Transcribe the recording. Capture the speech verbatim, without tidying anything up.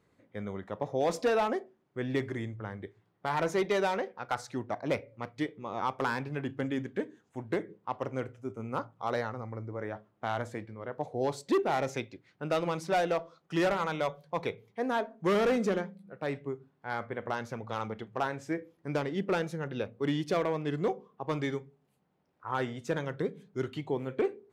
എന്ന് വിളിക്കുക. അപ്പോൾ ഹോസ്റ്റ് ഏതാണ്? വലിയ ഗ്രീൻ പ്ലാന്റ്. പാരസൈറ്റ് ഏതാണ്? ആ കസ്ക്യൂട്ട അല്ലേ, മറ്റ് ആ പ്ലാന്റിനെ ഡിപ്പെൻഡ് ചെയ്തിട്ട് ഫുഡ് അപ്പുറത്തുനിന്ന് എടുത്ത് തിന്ന ആളെയാണ് നമ്മൾ എന്ത് പറയുക? പാരസൈറ്റ് എന്ന് പറയുക. അപ്പോൾ ഹോസ്റ്റ്, പാരസൈറ്റ് എന്താന്ന് മനസ്സിലായല്ലോ? ക്ലിയർ ആണല്ലോ? ഓക്കെ. എന്നാൽ വേറെയും ചില ടൈപ്പ് പിന്നെ പ്ലാന്റ്സ് നമുക്ക് കാണാൻ പറ്റും. പ്ലാന്റ്സ് എന്താണ്? ഈ പ്ലാന്റ്സ് കണ്ടില്ലേ, ഒരു ഈച്ച അവിടെ വന്നിരുന്നു. അപ്പോൾ എന്ത് ചെയ്തു? ആ ഈച്ചനെ അങ്ങോട്ട് ഇറുക്കി കൊന്നിട്ട്